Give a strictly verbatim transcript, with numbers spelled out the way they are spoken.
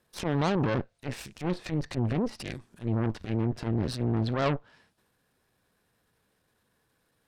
Just a reminder, if Josephine's convinced you and you want to be an intern at Zoom as well,